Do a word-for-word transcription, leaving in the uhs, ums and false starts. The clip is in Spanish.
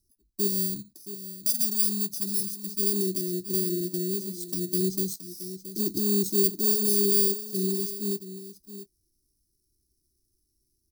y pagaría mucho más que solamente el empleo, ¿me entiendes? Entonces, y, y si le piden algo que no es como